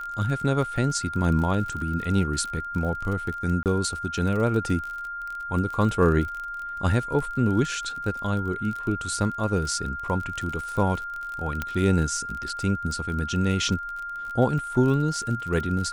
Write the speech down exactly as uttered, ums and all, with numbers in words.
I have never fancied my mind to be in any respect more perfect than those of the generality. On the contrary, I have often wished that I were equal to some others in promptitude of thought, or in clearness and distinctness of imagination, or in fullness and readiness